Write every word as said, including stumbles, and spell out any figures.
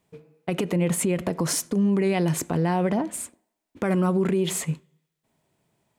hay que tener cierta costumbre a las palabras para no aburrirse.